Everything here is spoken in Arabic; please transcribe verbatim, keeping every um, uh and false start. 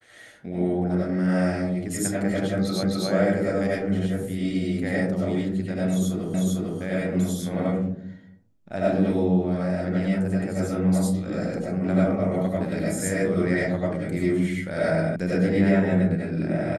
ولما الجسم كان شاف نص نص صغير كده، وحلم شاف فيه كائن طويل كده، نص نص دخان نص نار. قال له من يمتلك هذا النصل تكون له الأرواح قبل الأجساد والرياح قبل الجيوش. فده دليل يعني إن